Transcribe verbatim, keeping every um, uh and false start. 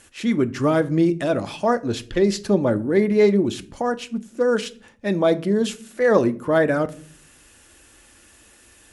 She would drive me at a heartless pace till my radiator was parched with thirst and my gears fairly cried out